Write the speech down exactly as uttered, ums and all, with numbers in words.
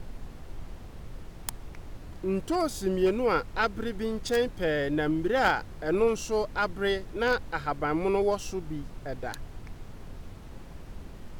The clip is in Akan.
Ntoos mienu a abre bi nkyɛn pɛɛ na mmire a ɛno nso abre na ahabanmono wɔ so bi ɛda.